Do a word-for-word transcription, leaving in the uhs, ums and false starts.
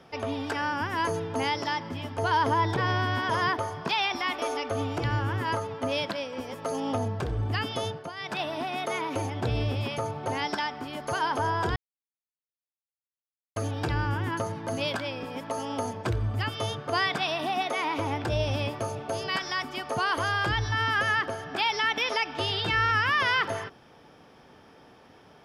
मैं लज बहला जे लड़ लगिया मेरे तू गम परे रहंदे मैं लज बहला मेरे तू गम परे रहंदे मैं लज बहला जे लड़ लगिया